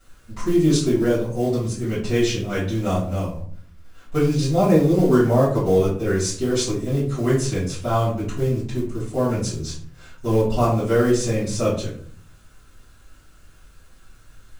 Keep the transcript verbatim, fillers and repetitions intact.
Previously read Oldham's Imitation I Do Not Know. But it is not a little remarkable that there is scarcely any coincidence found between the two performances, though upon the very same subject.